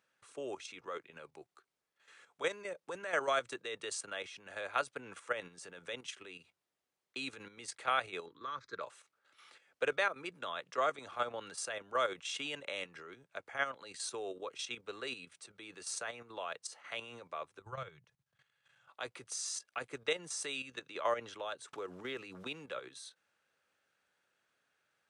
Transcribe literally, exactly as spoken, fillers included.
before she wrote in her book. When, when they arrived at their destination, her husband and friends, and eventually even Miz Cahill, laughed it off. But about midnight, driving home on the same road, she and Andrew apparently saw what she believed to be the same lights hanging above the road. I could, I could then see that the orange lights were really windows.